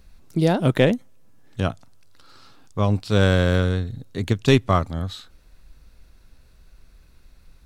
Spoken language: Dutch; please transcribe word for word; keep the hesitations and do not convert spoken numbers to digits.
Ja? Oké. Okay. Ja. Want uh, ik heb twee partners.